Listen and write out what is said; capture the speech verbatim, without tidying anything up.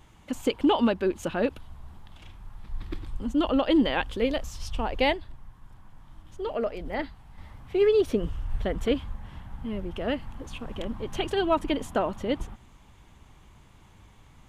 A sick knot on my boots, I hope. There's not a lot in there actually. Let's just try it again. There's not a lot in there. Have you been eating plenty? There we go. Let's try it again. It takes a little while to get it started.